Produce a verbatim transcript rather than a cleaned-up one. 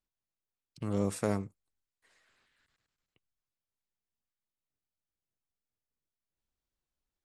اه فاهم.